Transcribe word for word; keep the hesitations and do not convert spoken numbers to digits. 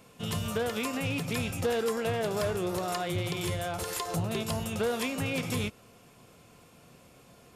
வினை தீர்த்தருள வருவாயையா முந்த வினை தீ